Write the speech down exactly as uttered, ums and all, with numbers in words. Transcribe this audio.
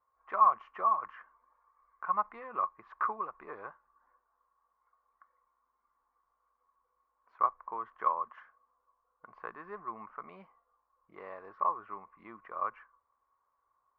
George, George, come up here, look, it's cool up here. So up goes George and said, is there room for me? Yeah, there's always room for you, George.